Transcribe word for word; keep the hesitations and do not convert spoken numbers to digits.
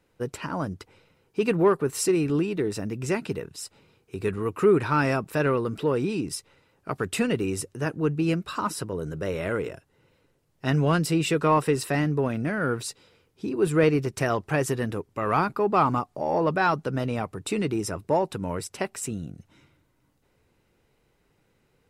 the talent. He could work with city leaders and executives. He could recruit high-up federal employees, opportunities that would be impossible in the Bay Area. And once he shook off his fanboy nerves, he was ready to tell President Barack Obama all about the many opportunities of Baltimore's tech scene.